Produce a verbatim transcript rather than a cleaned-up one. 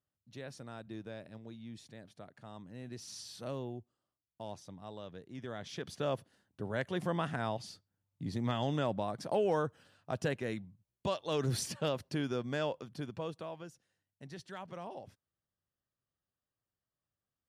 Jess and I do that, and we use Stamps dot com, and it is so awesome. I love it. Either I ship stuff directly from my house using my own mailbox, or I take a buttload of stuff to the mail to the post office and just drop it off.